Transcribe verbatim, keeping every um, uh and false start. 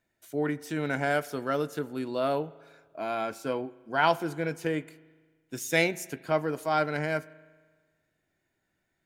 forty-two and a half, so relatively low. Uh, so Ralph is going to take the Saints to cover the five and a half.